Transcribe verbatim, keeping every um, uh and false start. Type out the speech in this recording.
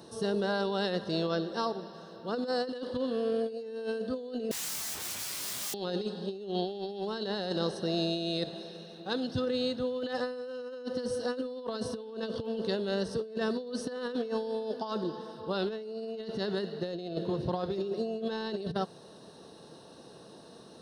السماوات والأرض وما لكم من دون ولي ولا نصير أم تريدون أن تسألوا رسولكم كما سئل موسى من قبل ومن يتبدل الكفر بالإيمان فقد